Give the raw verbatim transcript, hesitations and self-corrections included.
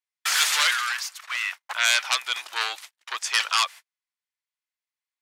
this way, and Hamden will put him out.